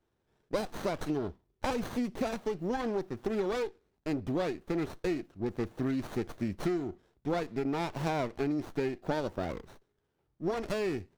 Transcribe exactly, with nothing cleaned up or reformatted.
That sectional, I C Catholic won with a three oh eight, and Dwight finished eighth with a three sixty-two. Dwight did not have any state qualifiers. one A,